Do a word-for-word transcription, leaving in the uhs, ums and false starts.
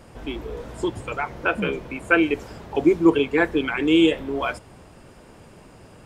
في صدفه بحته، فبيسلم او بيبلغ الجهات المعنيه انه